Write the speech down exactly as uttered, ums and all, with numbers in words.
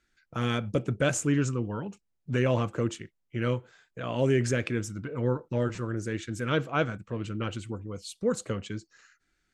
Uh, but the best leaders in the world, they all have coaching, you know, all the executives of the or large organizations. And I've, I've had the privilege of not just working with sports coaches,